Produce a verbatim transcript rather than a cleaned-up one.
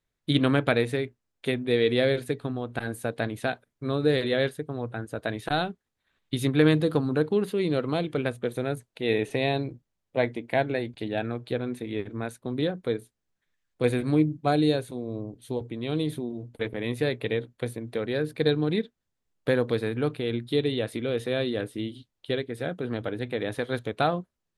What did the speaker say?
y no me parece que debería verse como tan satanizada, no debería verse como tan satanizada y simplemente como un recurso y normal, pues las personas que desean practicarla y que ya no quieran seguir más con vida, pues, pues es muy válida su, su opinión y su preferencia de querer, pues en teoría es querer morir, pero pues es lo que él quiere y así lo desea y así quiere que sea, pues me parece que debería ser respetado